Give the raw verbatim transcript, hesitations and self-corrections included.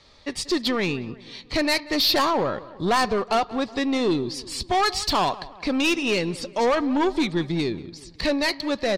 It's to dream. Connect the shower. Lather up with the news, sports talk, comedians, or movie reviews. Connect with that